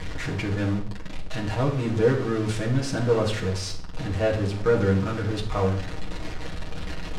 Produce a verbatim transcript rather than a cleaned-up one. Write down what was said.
to him, and how he there grew famous and illustrious, and had his brethren under his power.